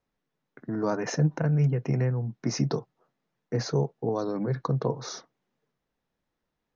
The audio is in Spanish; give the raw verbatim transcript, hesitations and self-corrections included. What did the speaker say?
lo adecentan y ya tienen un pisito, eso o a dormir con todos.